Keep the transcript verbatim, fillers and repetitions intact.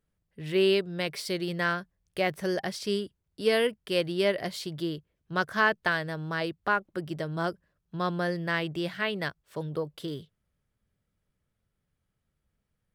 ꯔꯦ ꯃꯦꯛꯁꯦꯔꯤꯅꯥ ꯀꯦꯊꯜ ꯑꯁꯤ air career ꯑꯁꯤꯒꯤ ꯃꯈꯥ ꯇꯥꯅ ꯃꯥꯏ ꯄꯥꯛꯄꯒꯤꯗꯃꯛ ꯃꯃꯜ ꯅꯥꯏꯗꯦ ꯍꯥꯏꯅ ꯐꯣꯡꯗꯣꯛꯈꯤ꯫